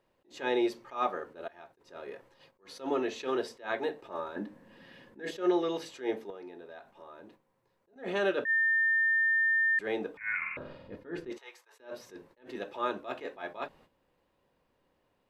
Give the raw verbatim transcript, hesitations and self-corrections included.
Chinese proverb that I have to tell you, where someone is shown a stagnant pond, and they're shown a little stream flowing into that pond, and they're handed a drain the pond. At first, they take the steps to empty the pond bucket by bucket.